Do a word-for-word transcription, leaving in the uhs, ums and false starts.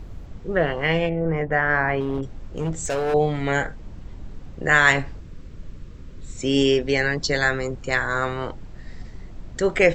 Bene, dai, insomma, dai, sì, via, non ci lamentiamo. Tu che